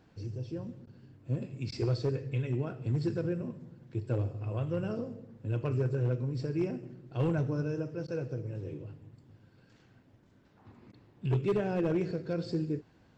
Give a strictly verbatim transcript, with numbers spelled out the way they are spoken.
licitación, ¿eh? y se va a hacer en, igual, en ese terreno que estaba abandonado, en la parte de atrás de la comisaría, a una cuadra de la plaza de la terminal de Aiguá. Lo que era la vieja cárcel de